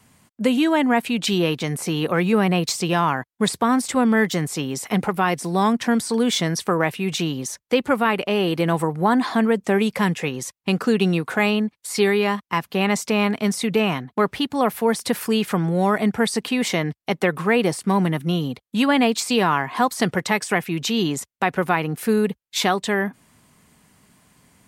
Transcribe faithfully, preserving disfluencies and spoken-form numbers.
The U N Refugee Agency, or U N H C R, responds to emergencies and provides long-term solutions for refugees. They provide aid in over one hundred thirty countries, including Ukraine, Syria, Afghanistan, and Sudan, where people are forced to flee from war and persecution at their greatest moment of need. U N H C R helps and protects refugees by providing food, shelter,